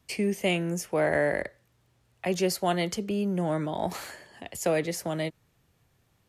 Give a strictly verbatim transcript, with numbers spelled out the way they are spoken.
two things were I just wanted to be normal. So I just wanted